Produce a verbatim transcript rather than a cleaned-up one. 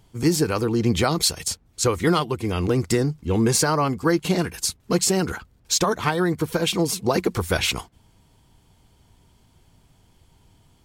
visit other leading job sites. So if you're not looking on LinkedIn, you'll miss out on great candidates like Sandra. Start hiring professionals like a professional.